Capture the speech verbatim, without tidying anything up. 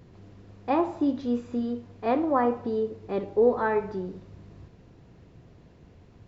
S C G C N Y P and O R D